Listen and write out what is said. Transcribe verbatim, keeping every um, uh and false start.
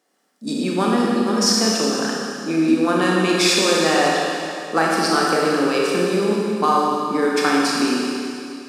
You, you want to you want to schedule that. You, you want to make sure that life is not getting away from you while you're trying to be